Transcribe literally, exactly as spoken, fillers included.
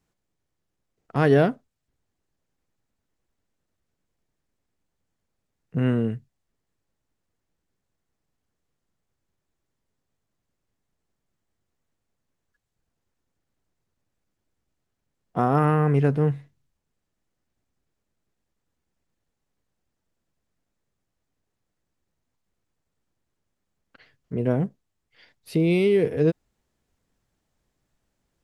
Ah, ya. Mm, ah, mira tú. Mira. Sí,